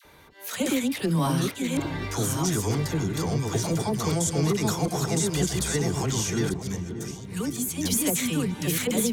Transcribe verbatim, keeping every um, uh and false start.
Frédéric Lenoir. Pour vous, il remontait le temps pour comprendre comment sont nés des grands courants spirituels et religieux de l'humanité. L'Odyssée du sacré de Frédéric